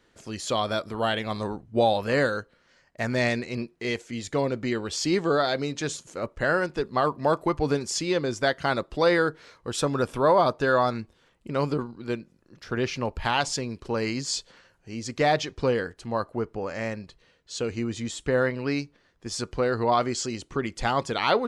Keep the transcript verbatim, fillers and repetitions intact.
definitely saw that the writing on the wall there. And then in, if he's going to be a receiver, I mean, just apparent that Mark, Mark Whipple didn't see him as that kind of player or someone to throw out there on, you know, the the traditional passing plays. He's a gadget player to Mark Whipple, and so he was used sparingly. This is a player who obviously is pretty talented. I would